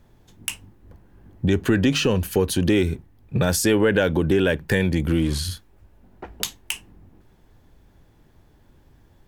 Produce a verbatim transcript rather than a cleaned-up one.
The prediction for today na say weather go dey like ten degrees.